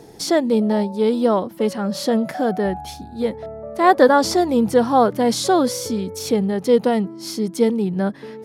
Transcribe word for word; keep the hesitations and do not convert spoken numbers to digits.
圣灵呢也有非常深刻的体验。在他得到圣灵之后，在受洗前的这段时间里呢，